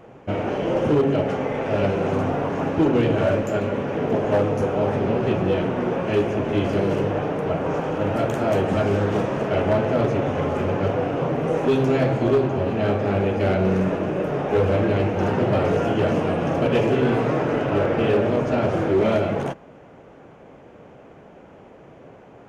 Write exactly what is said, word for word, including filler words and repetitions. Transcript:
พูดกับผู้บริหารการปกครองปกครองท้องถิ่นเนี่ยในสิบสี่จังหวัดทางภาคใต้พันแปดร้อยเก้าสิบแห่งนะครับเรื่องแรกคือเรื่องของแนวทางในการบริหารงานของรัฐบาลที่อยากทำประเด็นที่อยากเรียนให้ทราบคือว่า